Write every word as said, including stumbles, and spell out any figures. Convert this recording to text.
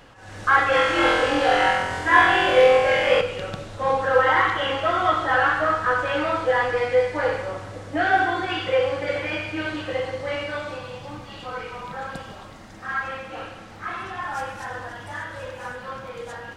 Atención, señora, nadie de este servicio comprobará que en todos los trabajos hacemos grandes descuentos. No lo dude y pregunte precios y presupuestos sin ningún tipo de compromiso. Atención, ha llegado a esta localidad el camión del camión.